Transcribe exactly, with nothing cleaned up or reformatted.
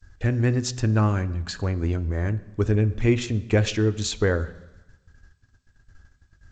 Ten minutes to nine, exclaimed the young man, with an impatient gesture of despair.